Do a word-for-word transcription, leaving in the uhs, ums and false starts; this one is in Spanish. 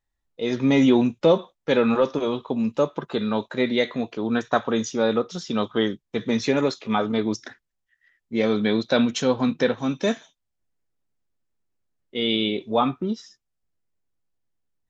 Es medio un top, pero no lo tomemos como un top porque no creería como que uno está por encima del otro, sino que te menciono los que más me gustan. Digamos, me gusta mucho Hunter x Hunter, eh, One Piece,